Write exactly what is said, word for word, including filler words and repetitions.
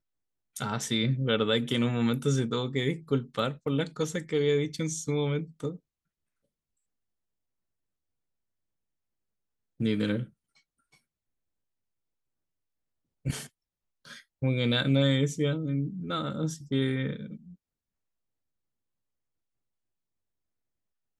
Ah, sí, verdad que en un momento se tuvo que disculpar por las cosas que había dicho en su momento. Literal. Como que na- nadie decía nada, así que